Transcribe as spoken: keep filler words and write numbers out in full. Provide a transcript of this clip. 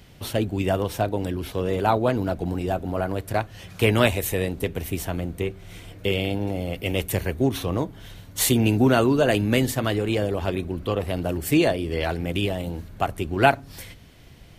y cuidadosa con el uso del agua en una comunidad como la nuestra, que no es excedente precisamente en, en este recurso, ¿no? Sin ninguna duda, la inmensa mayoría de los agricultores de Andalucía y de Almería en particular